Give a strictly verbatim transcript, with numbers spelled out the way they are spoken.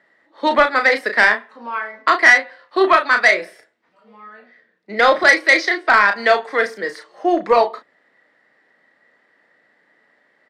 Who broke my vase, Sakai? Kamari. Okay. Who broke my vase? Kamari. No PlayStation five, no Christmas. Who broke